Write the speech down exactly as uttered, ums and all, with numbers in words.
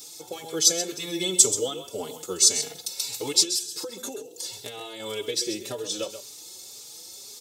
point per sand at the end of the game to one point per sand, which is pretty cool. Uh, you know, and it basically covers it up